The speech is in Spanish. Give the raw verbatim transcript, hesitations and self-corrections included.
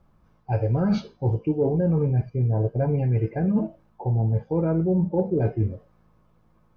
Además, obtuvo una nominación al Grammy americano como mejor álbum pop latino.